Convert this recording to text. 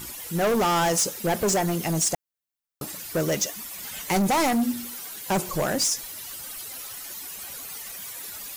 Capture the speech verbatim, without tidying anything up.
no laws representing an established religion. And then, of course,